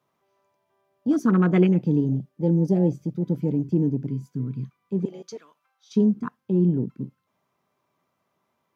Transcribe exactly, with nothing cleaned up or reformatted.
Io sono Maddalena Chelini del Museo Istituto Fiorentino di Preistoria e vi leggerò Scinta e il lupo.